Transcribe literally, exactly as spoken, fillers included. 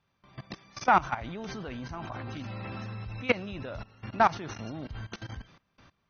上海优质的营商环境、便利的纳税服务、